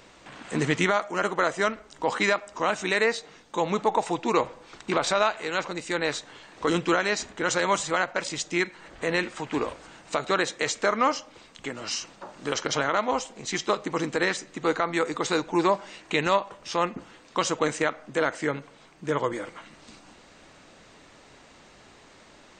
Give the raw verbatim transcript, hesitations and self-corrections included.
En definitiva, una recuperación cogida con alfileres, con muy poco futuro y basada en unas condiciones coyunturales que no sabemos si van a persistir en el futuro. Factores externos que nos, de los que nos alegramos, insisto, tipos de interés, tipo de cambio y coste del crudo, que no son consecuencia de la acción del Gobierno.